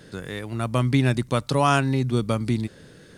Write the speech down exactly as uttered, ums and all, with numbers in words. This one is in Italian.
Una bambina di quattro anni, due bambini